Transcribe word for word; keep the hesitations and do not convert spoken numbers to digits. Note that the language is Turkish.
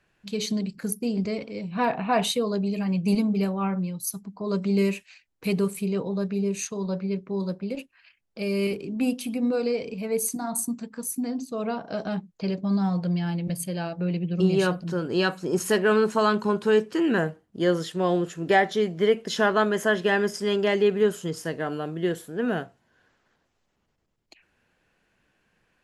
iki yaşında bir kız değil de e, her her şey olabilir. Hani dilim bile varmıyor, sapık olabilir, pedofili olabilir, şu olabilir, bu olabilir. E, bir iki gün böyle hevesini alsın, takılsın dedim. Sonra ı-ı, telefonu aldım yani, mesela böyle bir durum İyi yaşadım. yaptın, iyi yaptın. Instagram'ını falan kontrol ettin mi? Yazışma olmuş mu? Gerçi direkt dışarıdan mesaj gelmesini engelleyebiliyorsun Instagram'dan, biliyorsun değil mi?